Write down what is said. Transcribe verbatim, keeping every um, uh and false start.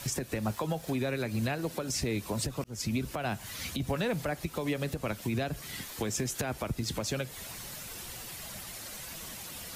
este tema, cómo cuidar el aguinaldo, cuáles eh, consejos recibir para y poner en práctica, obviamente, para cuidar pues esta participación